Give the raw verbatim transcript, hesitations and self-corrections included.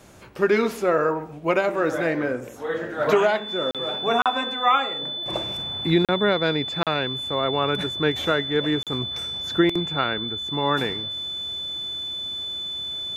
producer, whatever his name is. Where's your director? Director. What happened to Ryan? You never have any time, so I want to just make sure I give you some screen time this morning.